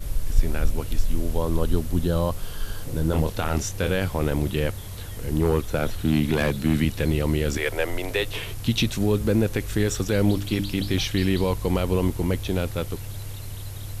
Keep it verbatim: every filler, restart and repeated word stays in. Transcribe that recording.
színházba, hisz jóval nagyobb ugye a, nem a tánctere, hanem ugye nyolcszáz főig lehet bővíteni, ami azért nem mindegy. Kicsit volt bennetek félsz az elmúlt két-két és fél év alkalmával, amikor megcsináltátok